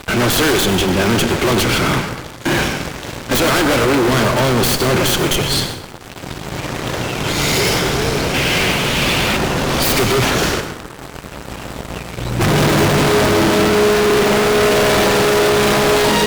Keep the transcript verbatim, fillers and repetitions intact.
No serious engine damage, but plugs are found. So I've got to rewire all the starter switches. Skipper.